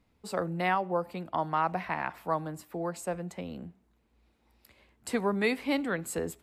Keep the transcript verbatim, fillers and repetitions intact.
are now working on my behalf, Romans four seventeen. To remove hindrances